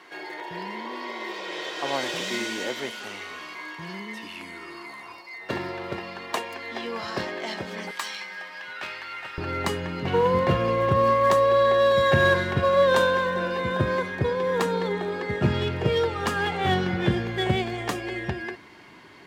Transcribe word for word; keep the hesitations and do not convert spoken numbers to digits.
I wanted to be everything to you. You are everything.